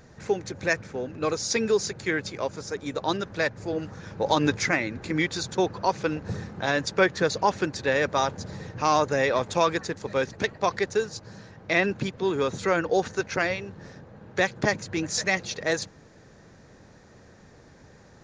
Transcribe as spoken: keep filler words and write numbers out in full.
Platform to platform, not a single security officer either on the platform or on the train. Commuters talk often and spoke to us often today about how they are targeted for both pickpocketers and people who are thrown off the train, backpacks being snatched as